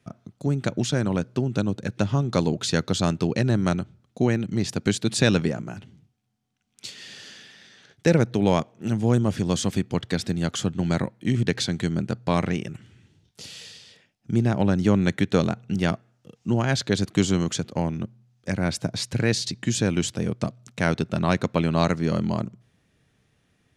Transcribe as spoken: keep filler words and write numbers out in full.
kuinka usein olet tuntenut, että hankaluuksia kasaantuu enemmän kuin mistä pystyt selviämään? Tervetuloa Voimafilosofi-podcastin jakson numero yhdeksänkymmentä pariin. Minä olen Jonne Kytölä ja nuo äskeiset kysymykset on eräästä stressikyselystä, jota käytetään aika paljon arvioimaan